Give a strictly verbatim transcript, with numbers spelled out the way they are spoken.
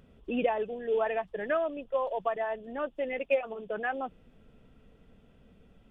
ir a algún lugar gastronómico o para no tener que amontonarnos